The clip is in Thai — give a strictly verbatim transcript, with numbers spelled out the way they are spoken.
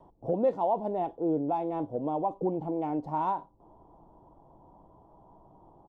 ผมได้ข่าวว่าแผนกอื่นรายงานผมมาว่าคุณทำงานช้า